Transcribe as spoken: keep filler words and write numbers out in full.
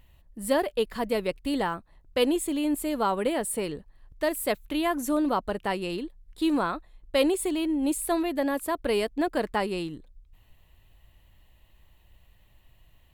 जर एखाद्या व्यक्तीला पेनिसिलिनचे वावडे असेल तर सेफ्ट्रियाक्झोन वापरता येईल किंवा पेनिसिलिन निःसंवेदनाचा प्रयत्न करता येईल.